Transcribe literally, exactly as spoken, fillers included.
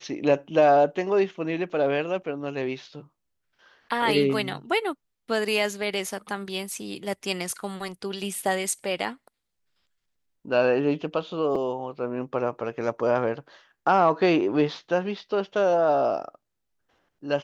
Sí, la, la tengo disponible para verla, pero no la he visto. Ay, Eh, bueno, bueno, podrías ver esa también si la tienes como en tu lista de espera. Dale, ahí te paso también para, para que la puedas ver. Ah, ok, ¿ves- ¿te has visto esta, la